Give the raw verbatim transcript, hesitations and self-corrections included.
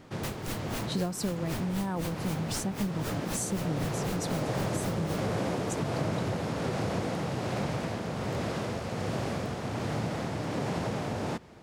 She's also right now working on her second book of Siblings, as well as Sibling Accepted.